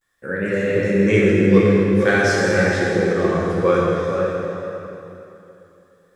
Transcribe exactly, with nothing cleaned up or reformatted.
or anything, it made me look faster and actually took it off, but